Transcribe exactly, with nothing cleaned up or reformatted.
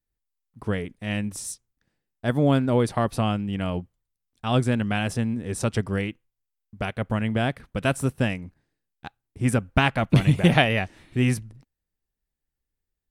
great. And everyone always harps on, you know, Alexander Mattison is such a great backup running back, but that's the thing. He's a backup running back. yeah, yeah. He's